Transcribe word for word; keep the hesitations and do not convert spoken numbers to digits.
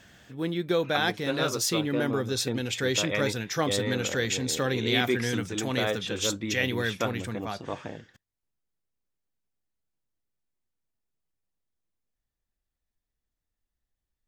When you go back, and as a senior member of this administration, President Trump's administration, starting in the afternoon of the twentieth of January of twenty twenty-five,